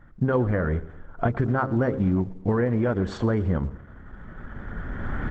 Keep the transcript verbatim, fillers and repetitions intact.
No, Harry, I could not let you or any other slay him.